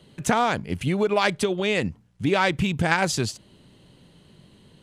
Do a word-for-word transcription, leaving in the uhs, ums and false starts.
Time. If you would like to win V I P passes